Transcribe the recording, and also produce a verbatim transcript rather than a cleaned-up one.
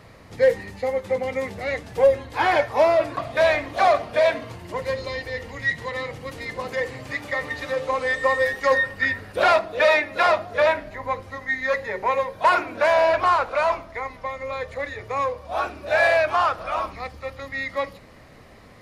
যে সমস্ত মানুষ এক হন এক হন দেন যোগ দেন ভোটের লাইনে গুলি করার প্রতিবাদে শিক্ষা মিছিলে দলে দলে যোগ দিন যোগ দিন যোগ দিন যুবক তুমি এগিয়ে বলো বন্দে মাতরম গ্রাম বাংলায় ছড়িয়ে দাও বন্দে মাতরম ছাত্র তুমি